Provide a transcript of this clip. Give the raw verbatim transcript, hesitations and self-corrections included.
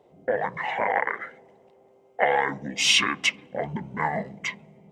on high. I will sit on the mount